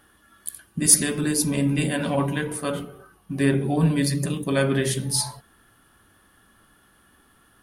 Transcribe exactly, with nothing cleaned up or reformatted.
This label is mainly an outlet for their own musical collaborations.